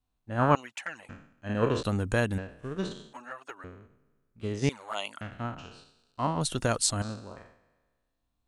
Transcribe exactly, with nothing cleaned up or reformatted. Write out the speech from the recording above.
Now on returning, I noticed on the bed in the furthest corner of the room, Gesine lying unconscious, almost without sign of life.